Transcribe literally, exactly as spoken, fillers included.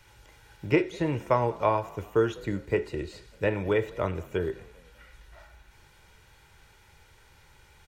Gibson fouled off the first two pitches, then whiffed on the third.